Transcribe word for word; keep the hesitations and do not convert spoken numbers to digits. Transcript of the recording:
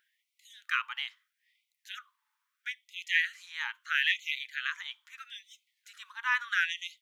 คือกลับมาดิคือไม่ถือใจทันทีอ่ะถ่ายแล้วถ่ายอีกถ่ายแล้วถ่ายอีกพี่ก็มองว่าจริงๆมันก็ได้ตั้งนานเลยนี่